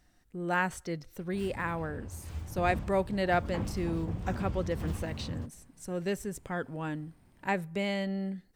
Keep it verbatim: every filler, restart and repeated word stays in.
lasted three hours. So I've broken it up into a couple different sections. So this is part one. I've been